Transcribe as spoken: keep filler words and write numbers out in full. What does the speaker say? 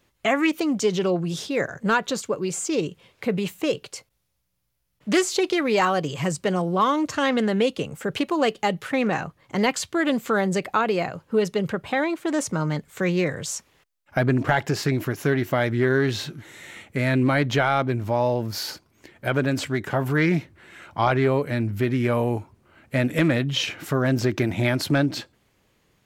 Everything digital we hear, not just what we see, could be faked. This shaky reality has been a long time in the making for people like Ed Primo, an expert in forensic audio who has been preparing for this moment for years. I've been practicing for thirty-five years, and my job involves evidence recovery, audio and video and image, forensic enhancement.